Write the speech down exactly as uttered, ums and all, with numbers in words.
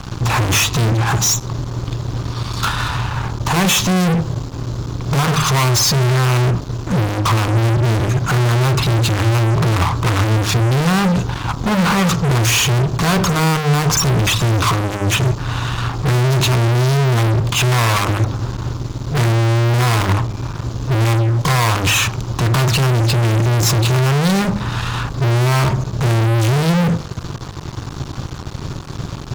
تشدید هست. تشدید بر فاصله قابل علامتی که همراه با حرف میاد، اون حرف با شدت و نقص بیشتری خوانده میشه و این کلمه نجار، نه، نقاش. دقت کردید که این سه کلمه و